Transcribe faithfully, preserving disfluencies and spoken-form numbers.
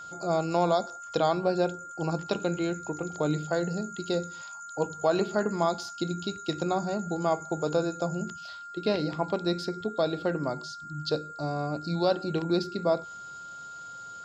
नौ लाख तिरानवे हज़ार उनहत्तर कैंडिडेट टोटल क्वालिफाइड है, ठीक है। और क्वालिफाइड मार्क्स किनके कितना है वो मैं आपको बता देता हूँ, ठीक है। यहाँ पर देख सकते हो qualified marks you R E W S की बात